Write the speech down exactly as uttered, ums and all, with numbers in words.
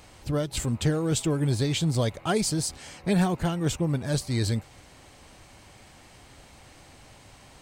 threats from terrorist organizations like ISIS, and how Congresswoman Esty is in